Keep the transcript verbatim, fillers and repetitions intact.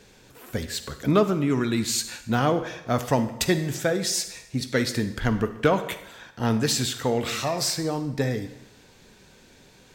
Facebook. Another new release now uh, from Tin Face. He's based in Pembroke Dock, and this is called Halcyon Day.